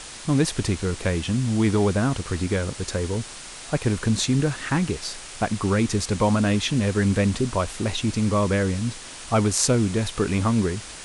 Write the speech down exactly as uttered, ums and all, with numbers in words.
On this particular occasion, with or without a pretty girl at the table, I could have consumed a haggis, that greatest abomination ever invented by flesh-eating barbarians. I was so desperately hungry